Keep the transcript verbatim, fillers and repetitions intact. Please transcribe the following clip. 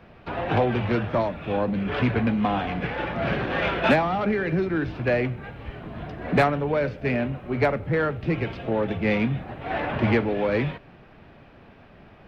Hold a good thought for him and keep him in mind. Now, out here at Hooters today, down in the West End, we got a pair of tickets for the game to give away.